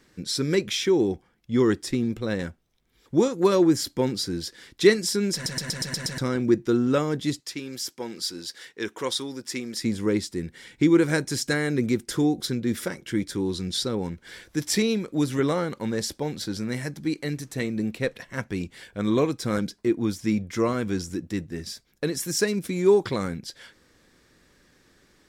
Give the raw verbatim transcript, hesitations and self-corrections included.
So make sure you're a team player. Work well with sponsors. Jensen's had time with the largest team sponsors across all the teams he's raced in. He would have had to stand and give talks and do factory tours and so on. The team was reliant on their sponsors and they had to be entertained and kept happy. And a lot of times it was the drivers that did this. And it's the same for your clients.